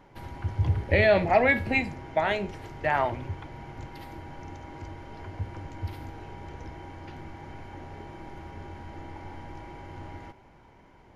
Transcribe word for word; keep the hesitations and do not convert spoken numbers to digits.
Hey, um, how do we please bind down?